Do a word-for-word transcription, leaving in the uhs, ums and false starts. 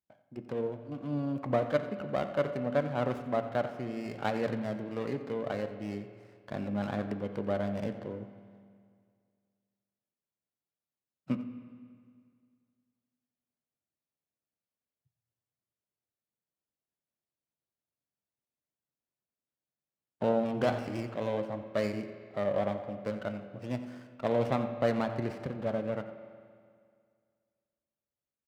gitu. Mhm, kebakar sih kebakar, cuma kan harus bakar si airnya dulu itu, air di kandungan air di batu baranya itu. Mmm. Oh, enggak sih kalau sampai, eee, orang komplain kan maksudnya kalau sampai mati listrik gara-gara